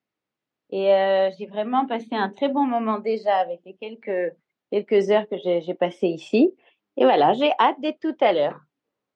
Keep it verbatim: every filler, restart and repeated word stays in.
Et euh, j'ai vraiment passé un très bon moment déjà avec les quelques, quelques heures que j'ai j'ai passées ici. Et voilà, j'ai hâte d'être tout à l'heure.